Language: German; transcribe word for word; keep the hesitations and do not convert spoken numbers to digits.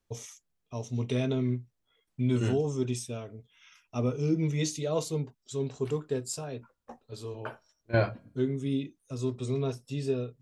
auf, auf modernem Niveau, mhm. würde ich sagen. Aber irgendwie ist die auch so ein, so ein Produkt der Zeit. Also ja. irgendwie, also besonders diese,